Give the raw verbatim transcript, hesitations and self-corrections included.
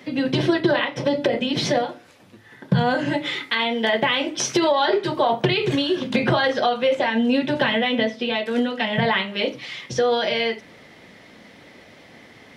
Beautiful to act with Pradeep sir. Uh, and uh, thanks to all to cooperate me, because obviously I'm new to Kannada industry, I don't know Kannada language. So it's